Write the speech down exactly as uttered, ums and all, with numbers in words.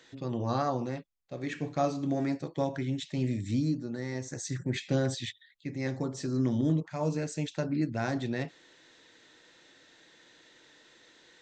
anual, né? Talvez por causa do momento atual que a gente tem vivido, né? Essas circunstâncias que têm acontecido no mundo causam essa instabilidade, né?